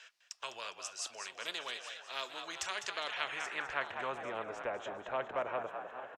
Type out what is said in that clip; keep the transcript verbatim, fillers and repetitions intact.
Oh, well, it was this morning. But anyway, uh, we talked about how his impact goes beyond the statue. We talked about how the